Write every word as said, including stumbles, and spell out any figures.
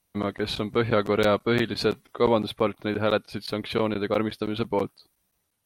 kes on Põhja-Korea põhilised kaubanduspartnerid, hääletasid sanktsioonide karmistamise poolt.